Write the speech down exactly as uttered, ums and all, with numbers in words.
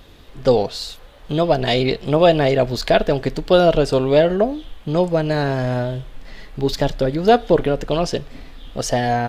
dos. No van a ir, no van a ir a buscarte, aunque tú puedas resolverlo. No van a buscar tu ayuda porque no te conocen. O sea,